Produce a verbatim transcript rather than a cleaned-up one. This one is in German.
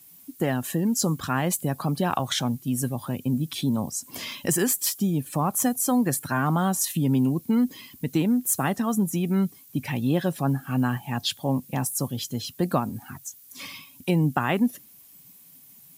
Der Film zum Preis, der kommt ja auch schon diese Woche in die Kinos. Es ist die Fortsetzung des Dramas Vier Minuten, mit dem zweitausendsieben die Karriere von Hannah Herzsprung erst so richtig begonnen hat. In beiden